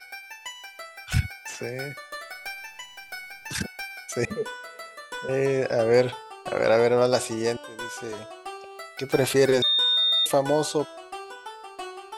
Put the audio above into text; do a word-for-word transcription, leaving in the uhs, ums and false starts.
Sí, sí. Eh, a ver, a ver, a ver, va la siguiente. Dice, ¿qué prefieres? ¿Famoso